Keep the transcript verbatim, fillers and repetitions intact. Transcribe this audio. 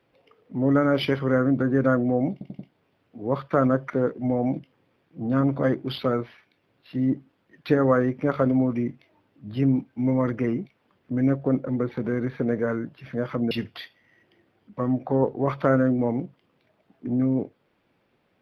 Mawlana Cheikh Ibrahim daje naag moom waxtaan ak moom ñaan ko ay oustaz ci teewaay ki nga xam ne moo di Jim Momar Gueye mi nekkoon ambassadeur Sénégal ci fi nga xam ne Égypte bam ko waxtaan ak moom ñu